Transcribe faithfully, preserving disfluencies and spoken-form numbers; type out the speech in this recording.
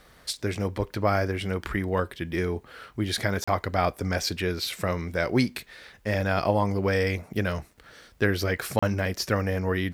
There's no book to buy. There's no pre-work to do. We just kind of talk about the messages from that week. And uh, along the way, you know, there's like fun nights thrown in where you